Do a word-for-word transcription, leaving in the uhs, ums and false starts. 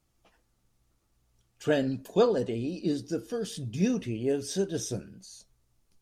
Tranquility is the first duty of citizens.